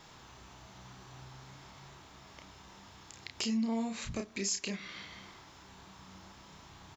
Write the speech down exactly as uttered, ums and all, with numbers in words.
кино в подписке